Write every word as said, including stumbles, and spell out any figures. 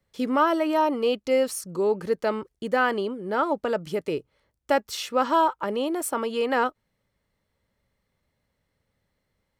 Himalaya natives गोघृतम् इदानीं न उपलभ्यते, तत् श्वः अनेन समयेन